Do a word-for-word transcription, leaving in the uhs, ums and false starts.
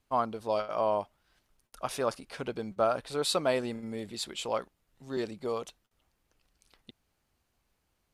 kind of like, oh, I feel like it could have been better because there are some Alien movies which are like really good.